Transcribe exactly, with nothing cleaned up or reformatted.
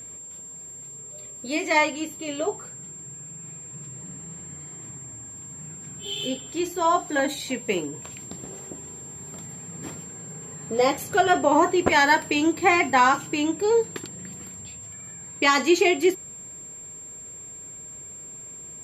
ये जाएगी इसकी लुक। इक्कीस सौ प्लस शिपिंग। नेक्स्ट कलर बहुत ही प्यारा पिंक है, डार्क पिंक, प्याजी शेड जिस